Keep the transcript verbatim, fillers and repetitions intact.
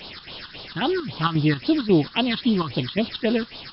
Dann haben wir zu Besuch an der Spielbox-Geschäftsstelle